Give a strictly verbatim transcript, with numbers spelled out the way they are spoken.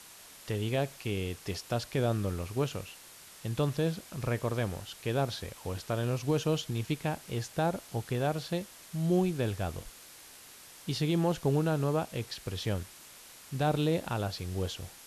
te diga que te estás quedando en los huesos. Entonces, recordemos, quedarse o estar en los huesos significa estar o quedarse muy delgado. Y seguimos con una nueva expresión, darle a la sin hueso.